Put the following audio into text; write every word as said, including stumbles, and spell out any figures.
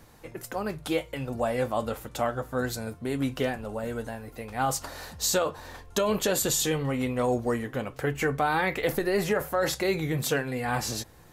it's gonna get in the way of other photographers and maybe get in the way with anything else. So don't just assume where you know where you're gonna put your bag. If it is your first gig, you can certainly ask